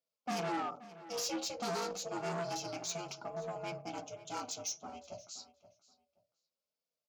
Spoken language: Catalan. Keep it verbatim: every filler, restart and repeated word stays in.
Però deixi els ciutadans no veure les eleccions com un moment per a jutjar els seus polítics.